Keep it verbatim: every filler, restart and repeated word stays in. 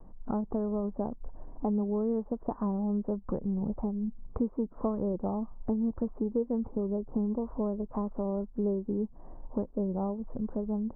Arthur rose up, and the warriors of the islands of Britain with him, to seek for Adol, and they proceeded until they came before the castle of Levi, where Adol was imprisoned.